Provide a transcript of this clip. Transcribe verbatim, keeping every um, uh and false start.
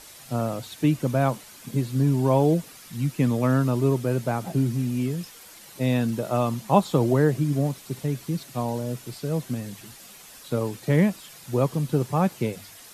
uh, speak about his new role. You can learn a little bit about who he is, and um, also where he wants to take his call as the sales manager. So, Terrence, welcome to the podcast.